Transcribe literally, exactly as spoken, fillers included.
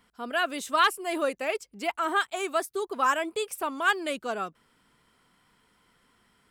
हमरा विश्वास नहि होइत अछि जे अहाँ एहि वस्तुक वारंटीक सम्मान नहि करब।